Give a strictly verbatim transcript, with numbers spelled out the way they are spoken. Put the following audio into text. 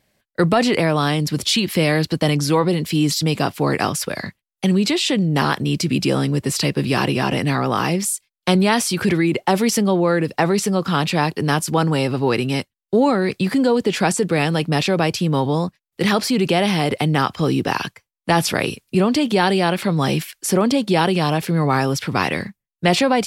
Or budget airlines with cheap fares but then exorbitant fees to make up for it elsewhere. And we just should not need to be dealing with this type of yada yada in our lives. And yes, you could read every single word of every single contract, and that's one way of avoiding it. Or you can go with a trusted brand like Metro by T-Mobile that helps you to get ahead and not pull you back. That's right. You don't take yada yada from life, so don't take yada yada from your wireless provider. Metro by